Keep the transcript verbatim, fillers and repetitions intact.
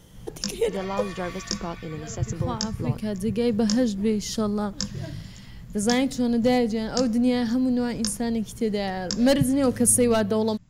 It allows drivers to park in an accessible lot. Africa دقي بهج بي إن شاء الله. دزاين شو أنا دايجان أو دنيا هم نوع إنسان كتير مرزني وكسي وادولم.